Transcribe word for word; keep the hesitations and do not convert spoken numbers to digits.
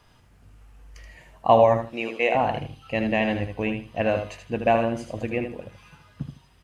Our new A I can dynamically adapt the balance of the gameplay.